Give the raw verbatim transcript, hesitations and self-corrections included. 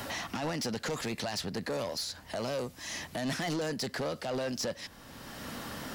I went to the cookery class with the girls, hello, and I learned to cook, I learned to